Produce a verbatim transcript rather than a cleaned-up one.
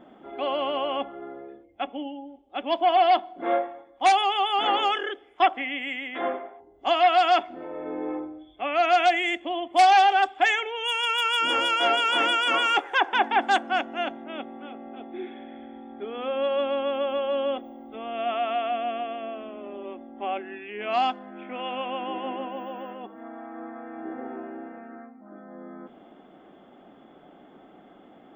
E fu a tuo forzati, ah, sei tu forte tutta pagliaccio.